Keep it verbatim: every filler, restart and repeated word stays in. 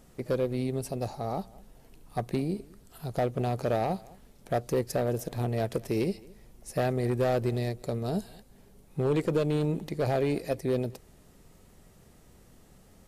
කරවීම සඳහා අපි කල්පනා කරා ප්‍රත්‍යක්ෂ වැඩසටහන යටතේ සෑම ඉරිදා දිනයකම මූලික දැනීම් ටික හරි ඇති වෙන